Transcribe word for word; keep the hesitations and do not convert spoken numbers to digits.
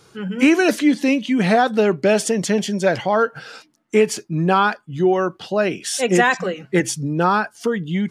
Mm-hmm. Even if you think you have their best intentions at heart, it's not your place. Exactly. It's, it's not for you